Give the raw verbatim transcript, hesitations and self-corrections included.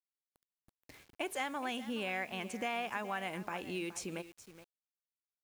It's Emily here, and today I want to invite you to make